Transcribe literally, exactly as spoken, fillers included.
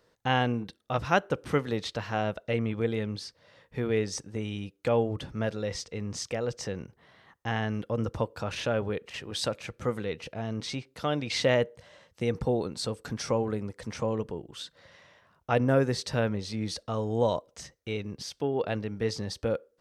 And I've had the privilege to have Amy Williams, who is the gold medalist in skeleton, and on the podcast show, which was such a privilege. And she kindly shared the importance of controlling the controllables. I know this term is used a lot in sport and in business, but